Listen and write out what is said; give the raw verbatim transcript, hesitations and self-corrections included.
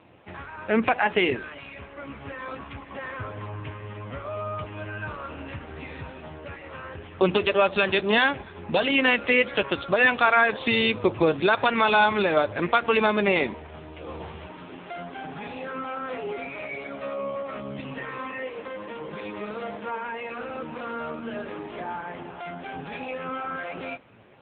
Empat asis. Untuk jadwal selanjutnya, Bali United Status Bayangkara F C pukul delapan malam lewat empat puluh lima menit.